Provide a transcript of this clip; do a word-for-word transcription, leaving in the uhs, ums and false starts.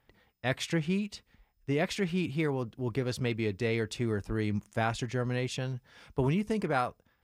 extra heat. The extra heat here will, will give us maybe a day or two or three faster germination. But when you think about